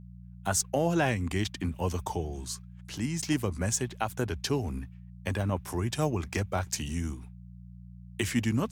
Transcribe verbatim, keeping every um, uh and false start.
As all are engaged in other calls, please leave a message after the tone and an operator will get back to you. If you do not